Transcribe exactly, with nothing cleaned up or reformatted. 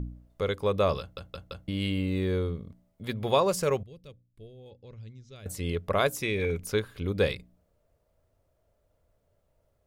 перекладали. І відбувалася робота по організації праці цих людей.